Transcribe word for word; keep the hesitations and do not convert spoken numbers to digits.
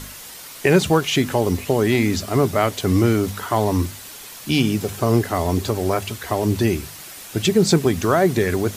In this worksheet called Employees, I'm about to move column E, the phone column, to the left of column D. But you can simply drag data with